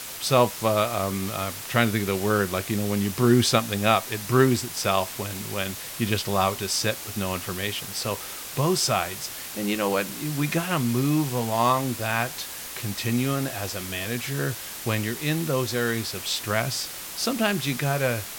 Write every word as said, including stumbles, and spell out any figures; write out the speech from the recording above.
self, uh, um, I'm trying to think of the word, like, you know, when you brew something up, it brews itself when, when you just allow it to sit with no information. So both sides. And you know what? We got to move along that continuum as a manager. When you're in those areas of stress, sometimes you got to